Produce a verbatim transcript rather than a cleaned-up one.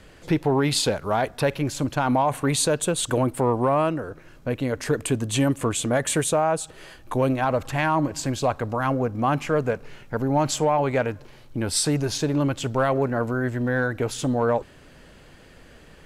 People reset, right? Taking some time off resets us, going for a run or making a trip to the gym for some exercise, going out of town. It seems like a Brownwood mantra that every once in a while we got to, you know, see the city limits of Brownwood in our rearview mirror, go somewhere else.